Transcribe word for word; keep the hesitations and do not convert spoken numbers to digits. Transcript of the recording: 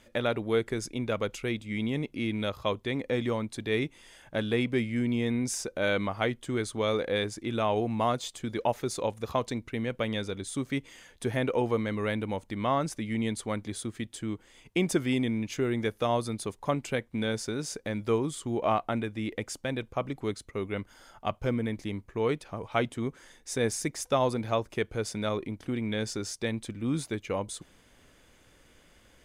Allied Workers Indaba Trade Union in uh, Gauteng earlier on today. Uh, Labour unions, um, Haitu as well as Ilao, marched to the office of the Gauteng Premier, Panyaza Lesufi, to hand over a memorandum of demands. The unions want Lesufi to intervene in ensuring that thousands of contract nurses and those who are under the expanded public works program are permanently employed. Haitu says six thousand healthcare personnel, including nurses, stand to lose their jobs.